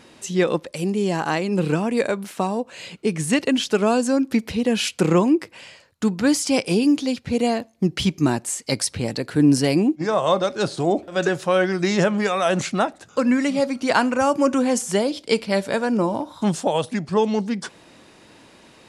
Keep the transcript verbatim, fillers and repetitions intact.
Hier op N D R eins Radio M V. Ich sit in Stralsund bei Peter Strunk. Du bist ja eigentlich, Peter, ein Piepmatz-Experte, können sagen. Ja, das ist so. Wenn die Folge die haben wir allein schnackt. Und neulich hab ich die anrauben und du hast gesagt, ich hef aber noch ein Forstdiplom und wie